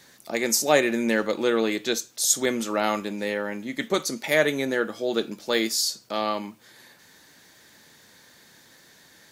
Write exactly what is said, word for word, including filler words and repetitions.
I can slide it in there, but literally it just swims around in there. And you could put some padding in there to hold it in place. Um,